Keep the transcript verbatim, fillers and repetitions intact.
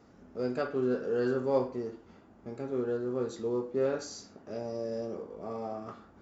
when come to the reservoir okay when come to the reservoir is lower Peirce and uh